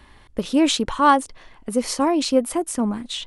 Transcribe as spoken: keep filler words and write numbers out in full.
But here she paused, as if sorry she had said so much.